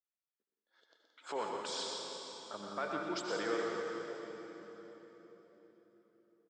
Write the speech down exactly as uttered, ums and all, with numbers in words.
Fons amb pati posterior.